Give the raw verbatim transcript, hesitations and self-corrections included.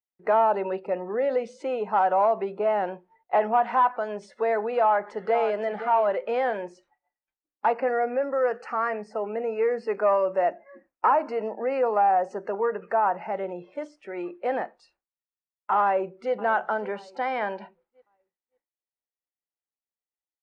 God, and we can really see how it all began and what happens where we are today and then how it ends. I can remember a time so many years ago that I didn't realize that the Word of God had any history in it. I did not understand